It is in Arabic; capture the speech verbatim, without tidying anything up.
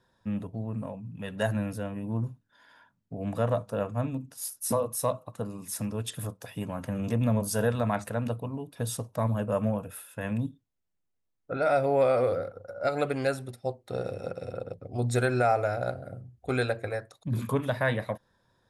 من دهون أو مدهن زي ما بيقولوا، ومغرق طبعا، فاهم؟ تس- تسقط السندوتش في الطحينة، لكن جبنة موتزاريلا مع الكلام ده كله تحس الطعم هيبقى مقرف، فاهمني؟ لا، هو اغلب الناس بتحط آه، موتزاريلا على كل الاكلات تقريبا. كل حاجة حرفيا.